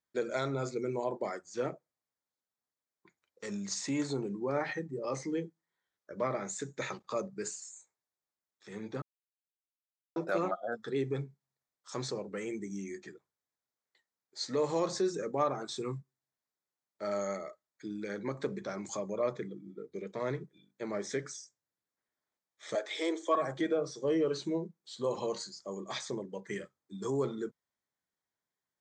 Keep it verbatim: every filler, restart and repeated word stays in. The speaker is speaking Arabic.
الآن نازلة منه أربع أجزاء. السيزون الواحد يا أصلي عبارة عن ست حلقات بس، فهمت؟ حلقة تقريبا خمسة وأربعين دقيقة كده. سلو هورسز عبارة عن شنو؟ آه المكتب بتاع المخابرات البريطاني إم آي سكس فاتحين فرع كده صغير اسمه سلو هورسز أو الأحصنة البطيئة، اللي هو اللي